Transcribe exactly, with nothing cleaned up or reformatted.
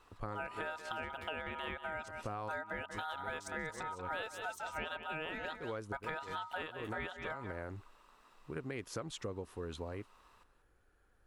upon foul otherwise the strong man would have made some struggle for his life.